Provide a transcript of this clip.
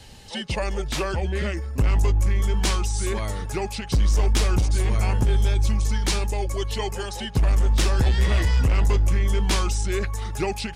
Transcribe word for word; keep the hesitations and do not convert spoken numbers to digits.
She tryna jerk okay. me, Lamborghini Mercy. Swerve. Yo chick, she so thirsty. Swerve. I'm in that two C Lambo with your girl, she tryna jerk okay. me, Lamborghini Mercy. Yo chick.